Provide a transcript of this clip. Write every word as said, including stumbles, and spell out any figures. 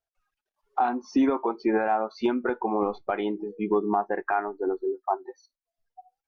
Han sido considerados siempre como los parientes vivos más cercanos de los elefantes.